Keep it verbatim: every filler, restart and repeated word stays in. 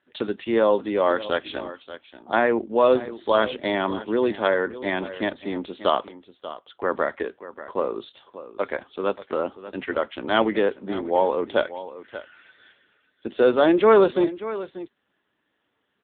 to the T L D R section. I was slash am really tired and can't seem to stop. Square bracket closed. Okay, so that's the introduction. Now we get the wall o text. It says, I enjoy listening.